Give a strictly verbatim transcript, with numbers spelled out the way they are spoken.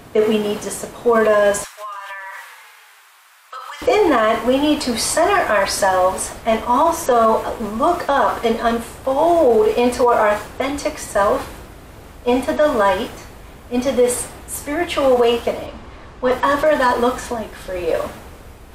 that we need to support us, water. But within that, we need to center ourselves and also look up and unfold into our authentic self, into the light, into this spiritual awakening, whatever that looks like for you.